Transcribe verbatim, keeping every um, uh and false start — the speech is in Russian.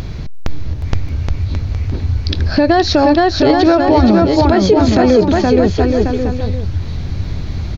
Хорошо, хорошо, я тебя понял. Спасибо, салют, салют, салют.